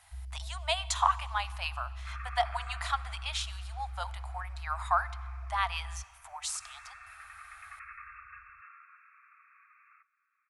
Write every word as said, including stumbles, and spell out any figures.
That you may talk in my favor, but that when you come to the issue, you will vote according to your heart, that is, for Stanton?